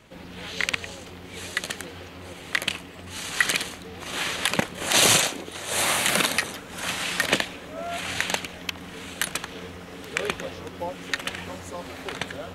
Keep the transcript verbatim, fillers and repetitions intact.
Pode ser, não só